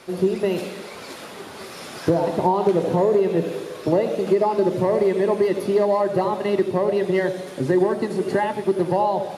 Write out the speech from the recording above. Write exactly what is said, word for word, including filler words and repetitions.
Teammate back onto the podium. If Blake can get onto the podium, it'll be a T O R dominated podium here as they work in some traffic with the ball.